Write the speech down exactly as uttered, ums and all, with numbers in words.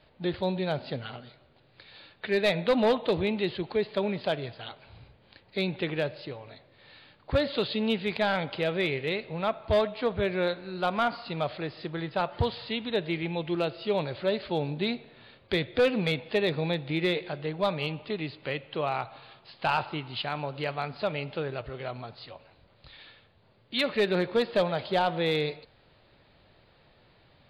dei fondi nazionali, credendo molto quindi su questa unitarietà e integrazione. Questo significa anche avere un appoggio per la massima flessibilità possibile di rimodulazione fra i fondi per permettere, come dire, adeguamenti rispetto a stati, diciamo, di avanzamento della programmazione. Io credo che questa è una chiave